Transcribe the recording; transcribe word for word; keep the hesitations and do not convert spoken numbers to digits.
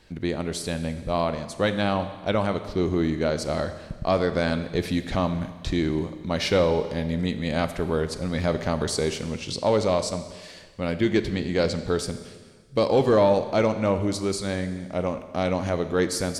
to be understanding the audience. Right now, I don't have a clue who you guys are, other than if you come to my show and you meet me afterwards and we have a conversation, which is always awesome when I do get to meet you guys in person. But overall, I don't know who's listening. I don't I don't have a great sense